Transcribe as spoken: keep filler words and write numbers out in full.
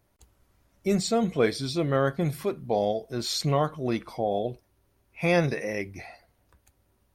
In some places, American football is snarkily called "hand egg".